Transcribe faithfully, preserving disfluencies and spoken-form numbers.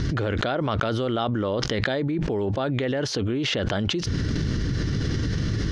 घरकार म्हाका जो लाभलो तेकाय बी पळोवपाक गेल्यार सगळी शेतांचीच